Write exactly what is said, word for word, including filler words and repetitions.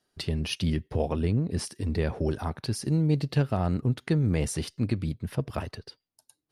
Rentienstiel-Porling ist in der Holarktis in mediterranen und gemäßigten Gebieten verbreitet.